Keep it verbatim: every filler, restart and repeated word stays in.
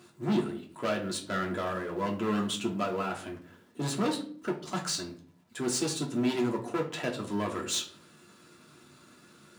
"Really?" cried Miss Berengaria, while Durham stood by laughing. "It is most perplexing to assist at the meeting of a quartet of lovers."